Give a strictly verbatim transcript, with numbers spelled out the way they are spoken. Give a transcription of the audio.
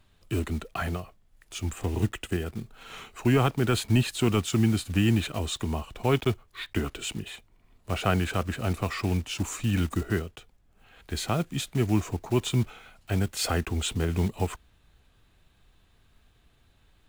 irgendeiner, zum Verrücktwerden. Früher hat mir das nichts oder zumindest wenig ausgemacht. Heute stört es mich. Wahrscheinlich habe ich einfach schon zu viel gehört. Deshalb ist mir wohl vor kurzem eine Zeitungsmeldung auf